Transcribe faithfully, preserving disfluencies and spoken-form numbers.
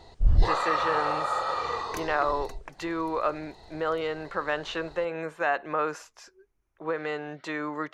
decisions, you know, do a million prevention things that most women do routinely.